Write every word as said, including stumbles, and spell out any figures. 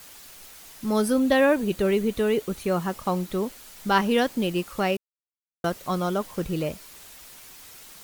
মজুমদাৰৰ ভিতৰি ভিতৰি উঠি অহা খংটো বাহিৰত নেদেখুৱাই অনলক সুধিলে